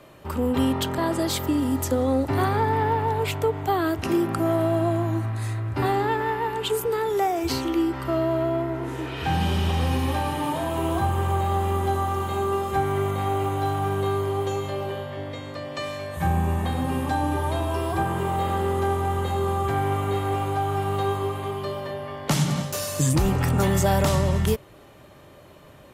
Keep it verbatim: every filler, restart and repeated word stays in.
Króliczka ze świcą aż dopadli go, aż znaleźli go. Zniknął za rogiem.